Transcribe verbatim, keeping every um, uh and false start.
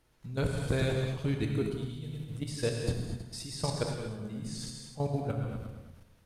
neuf terre rue des Coquilles, dix-sept, six cent quatre-vingt-dix, Angoulins.